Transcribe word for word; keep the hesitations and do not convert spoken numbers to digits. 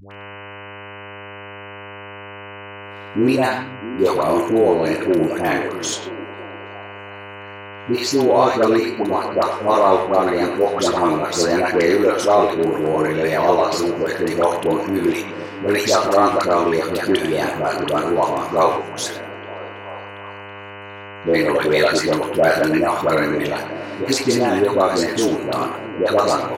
Minä, joka on kuolleen puun äänkös. Miksi nuo aika liikkumatta Varalkanian oksahangassa ja näkee ylös alkuunvuorille ja alas Lupetin lohkon yli, ja lisät rantakalliot ja tyhjään päätyvän ruohaan kaupuksen? En ole vielä sitonut päätäni nahkaremmilla, ja siksi näen jokaisen suuntaan ja tasan